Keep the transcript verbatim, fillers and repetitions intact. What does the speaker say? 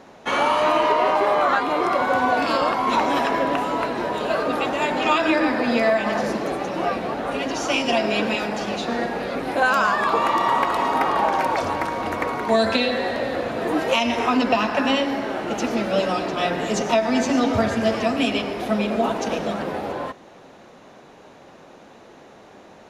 You know, I'm here every year, and I just, can I just say that I made my own t-shirt? Ah. Work it. And on the back of it, it took me a really long time, is every single person that donated for me to walk today. Look.